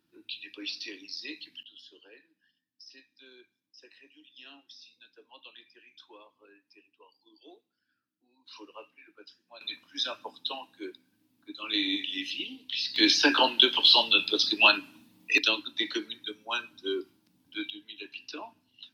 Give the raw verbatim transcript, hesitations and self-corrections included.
euh, qui n'est pas hystérisée, qui est plutôt sereine. C'est de, ça crée du lien aussi, notamment dans les territoires, euh, les territoires ruraux, où, il faut le rappeler, le patrimoine est plus important que, que dans les, les villes, puisque cinquante-deux pour cent de notre patrimoine est dans des communes de moins de, de deux mille habitants.